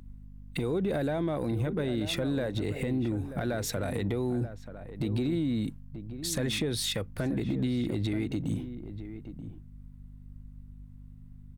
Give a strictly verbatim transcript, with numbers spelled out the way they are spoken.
E wodi alama un heɓai chollaje e hendu alasara e dow digiri celsius shappanɗe ɗiɗi e jeweɗiɗi.